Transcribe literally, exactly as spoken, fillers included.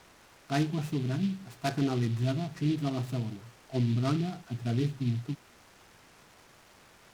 L'aigua sobrant està canalitzada fins a la segona, on brolla a través d'un tub.